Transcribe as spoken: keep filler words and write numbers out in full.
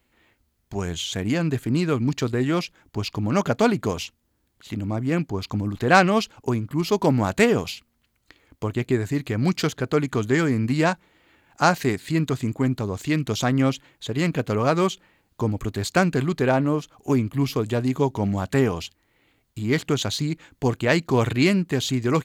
pues serían definidos muchos de ellos pues como no católicos, sino más bien pues como luteranos o incluso como ateos. Porque hay que decir que muchos católicos de hoy en día, hace ciento cincuenta o doscientos años, serían catalogados como protestantes luteranos o incluso, ya digo, como ateos. Y esto es así porque hay corrientes ideológicas